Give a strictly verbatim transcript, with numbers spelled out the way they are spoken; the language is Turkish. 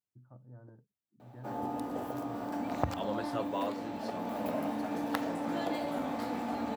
Yani genel Ama mesela bazı insanlar var.